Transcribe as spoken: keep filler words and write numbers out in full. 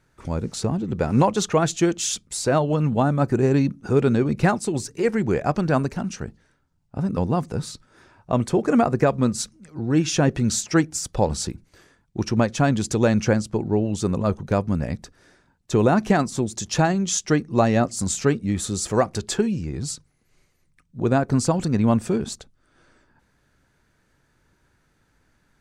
quite excited about. Not just Christchurch, Selwyn, Waimakariri, Huranui, councils everywhere, up and down the country. I think they'll love this. I'm talking about the government's Reshaping Streets policy, which will make changes to land transport rules in the Local Government Act to allow councils to change street layouts and street uses for up to two years without consulting anyone first.